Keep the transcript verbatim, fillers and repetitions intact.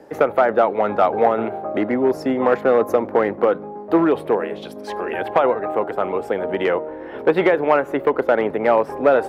Based on five point one point one, maybe we'll see Marshmallow at some point, but the real story is just the screen. That's probably what we're going to focus on mostly in the video. But if you guys want to see focus on anything else, let us